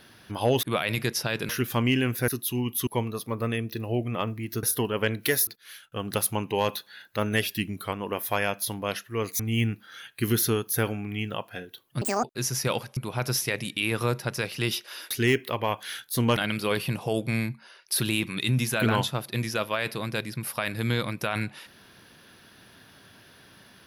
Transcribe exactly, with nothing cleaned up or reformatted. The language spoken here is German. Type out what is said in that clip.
im Haus über einige Zeit in Familienfeste zu, zu kommen, dass man dann eben den Hogan anbietet oder wenn Gäste, ähm, dass man dort dann nächtigen kann oder feiert zum Beispiel oder Zeremonien, gewisse Zeremonien abhält. Und so ist es ja auch, du hattest ja die Ehre tatsächlich lebt, aber zum Beispiel in einem solchen Hogan zu leben, in dieser genau. Landschaft, in dieser Weite, unter diesem freien Himmel und dann